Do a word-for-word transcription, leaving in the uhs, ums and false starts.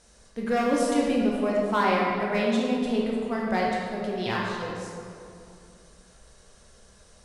The girl was stooping before the fire, arranging a cake of cornbread to cook in the ashes.